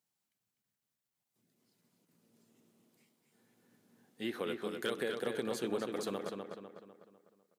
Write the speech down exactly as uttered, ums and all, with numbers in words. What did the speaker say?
Híjole, Híjole creo, que, creo que creo que no soy buena persona. persona, persona, persona, persona.